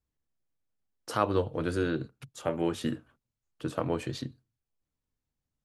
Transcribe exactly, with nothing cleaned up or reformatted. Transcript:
差不多，我就是传播系的，就传播学系。